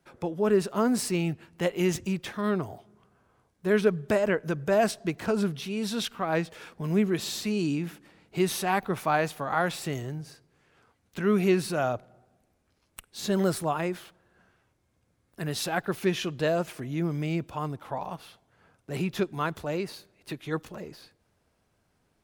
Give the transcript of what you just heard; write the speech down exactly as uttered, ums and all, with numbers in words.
but what is unseen that is eternal. There's a better, the best, because of Jesus Christ, when we receive his sacrifice for our sins through his uh, sinless life and his sacrificial death for you and me upon the cross, that he took my place, he took your place.